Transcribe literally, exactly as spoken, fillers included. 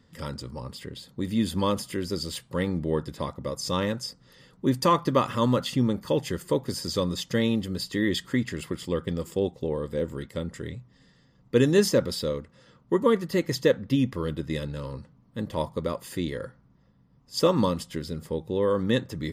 kinds of monsters. We've used monsters as a springboard to talk about science. We've talked about how much human culture focuses on the strange and mysterious creatures which lurk in the folklore of every country. But in this episode, we're going to take a step deeper into the unknown and talk about fear. Some monsters in folklore are meant to be